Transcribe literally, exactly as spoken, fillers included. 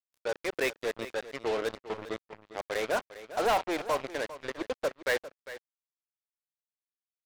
करके break journey करके door पड़ेगा। अगर आपको इन्फॉर्मेशन अच्छी लगी तो सब्सक्राइब